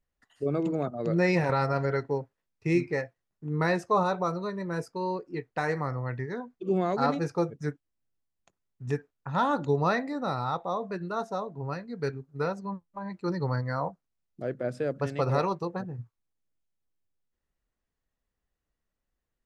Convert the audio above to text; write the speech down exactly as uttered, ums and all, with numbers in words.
दोनों को घुमाना होगा। नहीं हराना मेरे को। ठीक है, मैं इसको हार मानूंगा नहीं, मैं इसको ये टाई मानूंगा, ठीक है। तो घुमाओगे नहीं? आप इसको जित जित हाँ घुमाएंगे ना, आप आओ बिंदास आओ, घुमाएंगे बिंदास, घुमाएंगे क्यों नहीं घुमाएंगे, आओ। भाई पैसे अपने बस नहीं पधारो तो खर्च। पहले।